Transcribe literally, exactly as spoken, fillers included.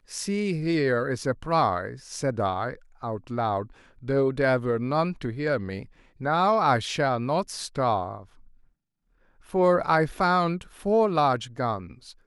"See, here is a prize," said I, out loud, though there were none to hear me. "Now I shall not starve." For I found four large guns,